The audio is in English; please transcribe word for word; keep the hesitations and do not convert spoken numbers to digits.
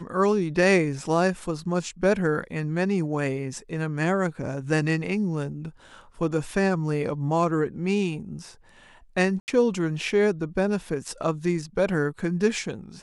early days, life was much better in many ways in America than in England for the family of moderate means, and children shared the benefits of these better conditions.